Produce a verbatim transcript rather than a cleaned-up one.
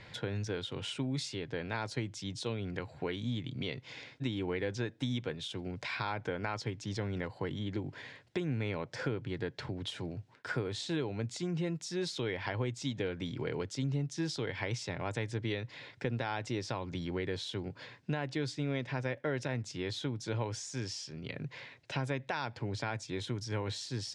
存者所书写的纳粹集中营的回忆里面，李维的这第一本书，他的纳粹集中营的回忆录并没有特别的突出。可是我们今天之所以还会记得李维，我今天之所以还想要在这边跟大家介绍李维的书，那就是因为他在二战结束之后四十年，他在大屠杀结束之后四十